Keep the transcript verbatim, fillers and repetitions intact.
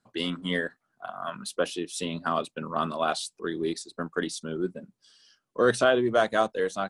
being here, um, especially seeing how it's been run the last three weeks. It's been pretty smooth, and we're excited to be back out there. It's not